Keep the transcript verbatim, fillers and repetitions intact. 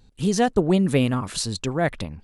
He's at the Wind Vane offices directing.